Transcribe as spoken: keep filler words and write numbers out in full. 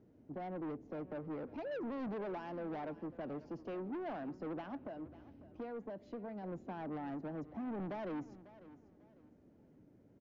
Vanity at stake though here. Penguins really do rely on their waterproof feathers to stay warm, so without them, Pierre was left shivering on the sidelines while his penguin buddies